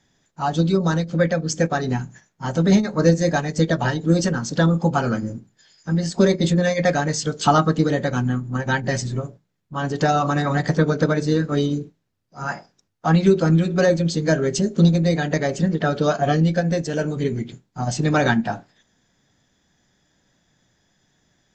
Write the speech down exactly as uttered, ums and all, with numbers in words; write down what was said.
আর যদিও মানে খুব একটা বুঝতে পারি না। আর তবে হ্যাঁ, ওদের যে গানের যে একটা ভাইব রয়েছে না, সেটা আমার খুব ভালো লাগে। আমি বিশেষ করে কিছুদিন আগে একটা গান এসেছিল, থালাপতি বলে একটা গান, মানে গানটা এসেছিল, মানে যেটা মানে অনেক ক্ষেত্রে বলতে পারি যে ওই আহ, অনিরুদ্ধ অনিরুদ্ধ বলে একজন সিঙ্গার রয়েছে, তিনি কিন্তু এই গানটা গাইছিলেন, যেটা হয়তো রজনীকান্তের জেলার মুভির সিনেমার গানটা।